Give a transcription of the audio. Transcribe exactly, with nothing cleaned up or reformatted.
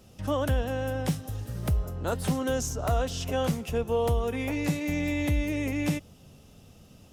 کنه نتونست اشکم که باری